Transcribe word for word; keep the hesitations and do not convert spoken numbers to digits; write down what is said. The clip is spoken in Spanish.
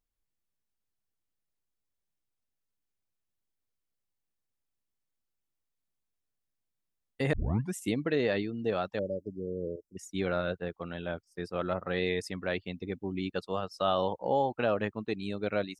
Es realmente siempre hay un debate, ¿verdad? Que yo crecí, ¿verdad? Desde con el acceso a las redes, siempre hay gente que publica sus asados o creadores de contenido que realizan